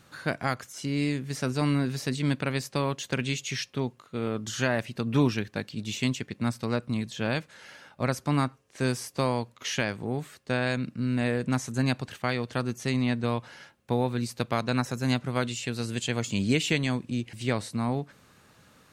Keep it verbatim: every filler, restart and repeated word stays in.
akcji wysadzony, wysadzimy prawie sto czterdzieści sztuk drzew i to dużych, takich dziesięcio-piętnastoletnich drzew oraz ponad sto krzewów. Te nasadzenia potrwają tradycyjnie do połowy listopada. Nasadzenia prowadzi się zazwyczaj właśnie jesienią i wiosną.